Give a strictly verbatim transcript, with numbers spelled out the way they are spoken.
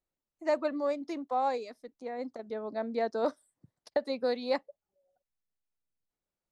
Da quel momento in poi effettivamente abbiamo cambiato categoria.